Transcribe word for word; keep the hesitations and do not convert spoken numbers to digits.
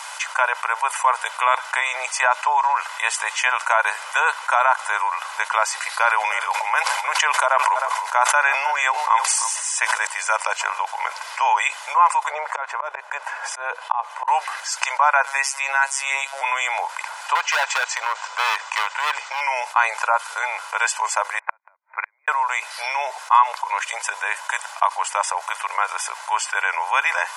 care prevăd foarte clar că inițiatorul este cel care dă caracterul de clasificare unui document, nu cel care aprobă. Ca atare, nu eu am secretizat acel document. Doi, nu am făcut nimic altceva decât să aprob schimbarea destinației unui imobil. Tot ceea ce a ținut de cheltuieli nu a intrat în responsabilitatea premierului, nu am cunoștință de cât a costat sau cât urmează să coste renovările.